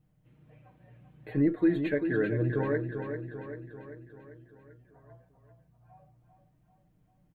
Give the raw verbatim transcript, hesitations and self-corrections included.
Can you please check your inventory?